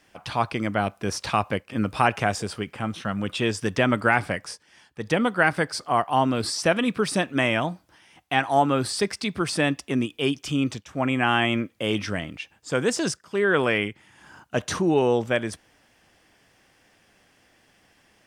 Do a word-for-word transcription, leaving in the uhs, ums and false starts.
talking about this topic in the podcast this week comes from, which is the demographics. The demographics are almost seventy percent male and almost sixty percent in the eighteen to twenty-nine age range. So this is clearly a tool that is